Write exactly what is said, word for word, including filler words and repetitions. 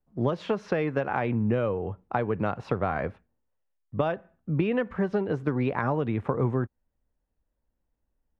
let's just say that I know I would not survive. But being in prison is the reality for over